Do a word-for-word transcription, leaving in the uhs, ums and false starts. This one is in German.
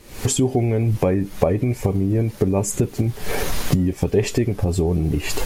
Durchsuchungen bei beiden Familien belasteten die verdächtigen Personen nicht.